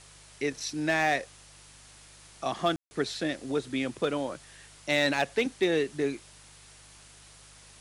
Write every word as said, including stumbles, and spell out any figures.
it's not a hundred percent what's being put on. And I think the the